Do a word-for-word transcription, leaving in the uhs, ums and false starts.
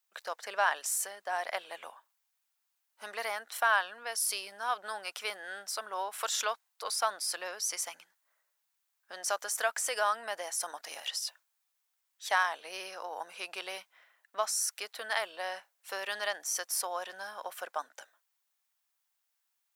opp til værelset der Elle lå. Hun ble rent fælen ved synet av den unge kvinnen som lå forslått og sanseløs i sengen. Hun satte straks i gang med det som måtte gjøres. Kjærlig og omhyggelig vasket hun Elle før hun renset sårene og forbandt dem.